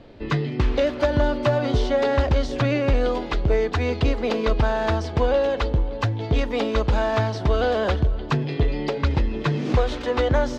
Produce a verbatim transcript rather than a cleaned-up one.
If the love that we share is real, baby, give me your password. Give me your password. First to me,